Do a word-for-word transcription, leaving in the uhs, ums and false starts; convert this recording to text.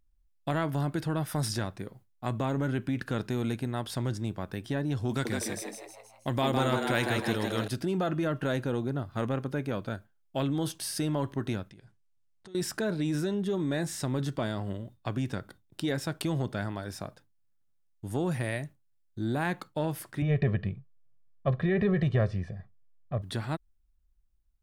और आप वहाँ पे थोड़ा फंस जाते हो। आप बार बार रिपीट करते हो लेकिन आप समझ नहीं पाते कि यार ये होगा कैसे, और बार बार आप ट्राई करते रहोगे, और जितनी बार भी आप ट्राई करोगे ना, हर बार पता है क्या होता है, ऑलमोस्ट सेम आउटपुट ही आती है। तो इसका रीज़न जो मैं समझ पाया हूँ अभी तक कि ऐसा क्यों होता है हमारे साथ, वो है लैक ऑफ क्रिएटिविटी। अब क्रिएटिविटी क्या चीज़ है? अब जहाँ